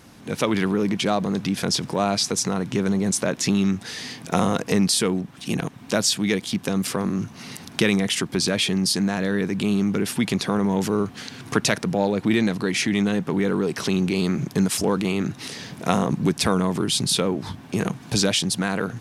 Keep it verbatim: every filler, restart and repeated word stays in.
I thought we did a really good job on the defensive glass. That's not a given against that team. Uh, and so, you know, that's, we got to keep them from getting extra possessions in that area of the game. But if we can turn them over, protect the ball, like we didn't have a great shooting night, but we had a really clean game in the floor game um, with turnovers. And so, you know, possessions matter.